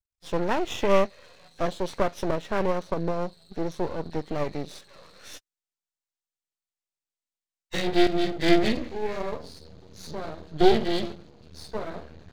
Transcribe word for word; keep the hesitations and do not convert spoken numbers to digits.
So like, share, and subscribe to my channel for more beautiful updates like this. Baby, baby, swag, baby, swag.